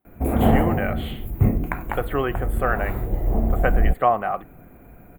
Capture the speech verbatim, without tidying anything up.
June-ish. That's really concerning, the fact that he's gone now.